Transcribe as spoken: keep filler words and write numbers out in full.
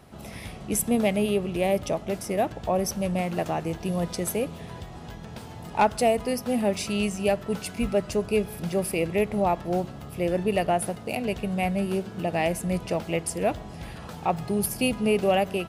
इसमें मैंने ये लिया है चॉकलेट सिरप और इसमें मैं लगा देती हूँ अच्छे से। आप चाहे तो इसमें हर्शीज़ या कुछ भी बच्चों के जो फेवरेट हो आप वो फ्लेवर भी लगा सकते हैं, लेकिन मैंने ये लगाया इसमें चॉकलेट सिरप। अब दूसरी मेरे द्वारा केक